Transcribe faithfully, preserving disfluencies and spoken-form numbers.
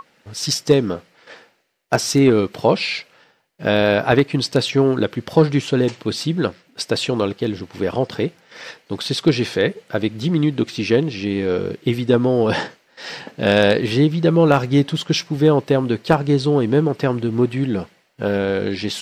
système assez euh, proche, euh, avec une station la plus proche du soleil possible, station dans laquelle je pouvais rentrer. Donc c'est ce que j'ai fait. Avec dix minutes d'oxygène, j'ai euh, évidemment... Euh, Euh, j'ai évidemment largué tout ce que je pouvais en termes de cargaison et même en termes de modules. Euh, j'ai,